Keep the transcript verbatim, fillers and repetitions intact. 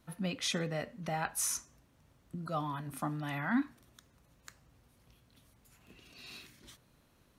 make sure that that's gone from there.